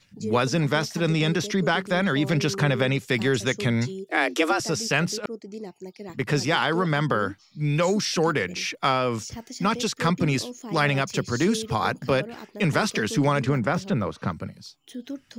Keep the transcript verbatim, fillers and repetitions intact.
was invested in the industry back then, or even just kind of any figures that can uh, give us a sense? Because, yeah, I remember no shortage of not just companies lining up to produce pot, but investors who wanted to invest in those companies.